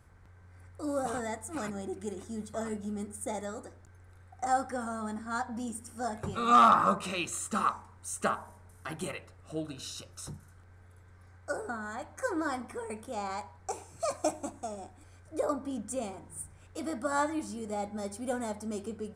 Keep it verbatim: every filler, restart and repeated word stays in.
Well, that's one way to get a huge argument settled. Alcohol and hot beast fucking. Ugh, okay, stop. Stop. I get it. Holy shit. Aw, come on, Corcat. Don't be dense. If it bothers you that much, we don't have to make a big